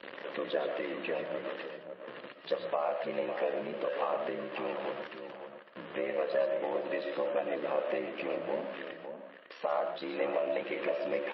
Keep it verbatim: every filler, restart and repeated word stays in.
तो जाते क्यों हो? जब बात ही नहीं करनी तो आते क्यों हो? बेवजह बोझ रिश्तों का निभाते क्यों हो? साथ जीने मरने की कसमें